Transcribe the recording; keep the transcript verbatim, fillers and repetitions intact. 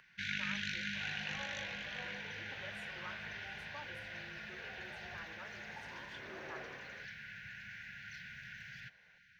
Ma anche soprattutto adesso anche nelle scuole si dovrebbe insegnare, no, l'educazione civile.